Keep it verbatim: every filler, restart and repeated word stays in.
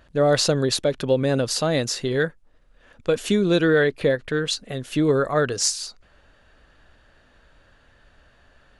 There are some respectable men of science here, but few literary characters and fewer artists.